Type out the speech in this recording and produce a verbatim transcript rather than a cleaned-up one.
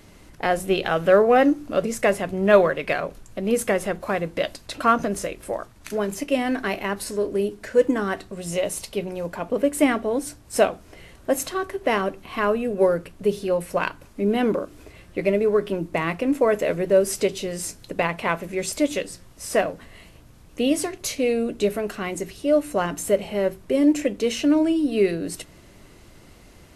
as the other one, well, these guys have nowhere to go, and these guys have quite a bit to compensate for. Once again, I absolutely could not resist giving you a couple of examples. So let's talk about how you work the heel flap. Remember, you're going to be working back and forth over those stitches, the back half of your stitches. So these are two different kinds of heel flaps that have been traditionally used